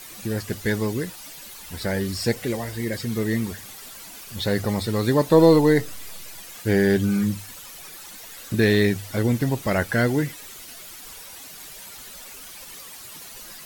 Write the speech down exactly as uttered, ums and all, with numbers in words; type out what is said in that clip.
lleva este pedo, güey. O sea, y sé que lo van a seguir haciendo bien, güey. O sea, y como se los digo a todos, güey, eh, de algún tiempo para acá, güey,